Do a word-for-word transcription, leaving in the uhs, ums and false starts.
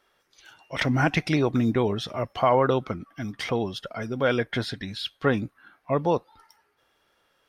Automatically opening doors are powered open and closed either by electricity, spring, or both.